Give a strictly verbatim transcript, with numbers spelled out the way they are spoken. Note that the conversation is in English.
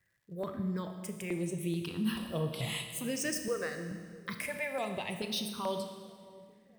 what not to do as a vegan. Okay. So there's this woman, I could be wrong, but I think she's called